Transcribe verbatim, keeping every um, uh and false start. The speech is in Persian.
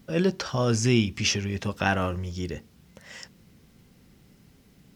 مسائل تازه‌ای پیش روی تو قرار میگیره.